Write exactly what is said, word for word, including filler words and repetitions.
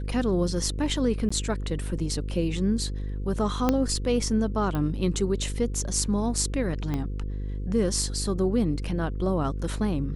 kettle was especially constructed for these occasions, with a hollow space in the bottom into which fits a small spirit lamp, this so the wind cannot blow out the flame.